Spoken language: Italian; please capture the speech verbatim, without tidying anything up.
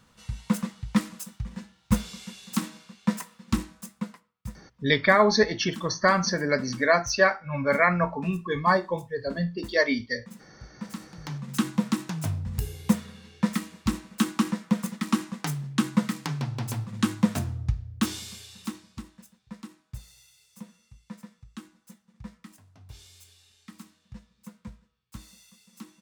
Le cause e circostanze della disgrazia non verranno comunque mai completamente chiarite.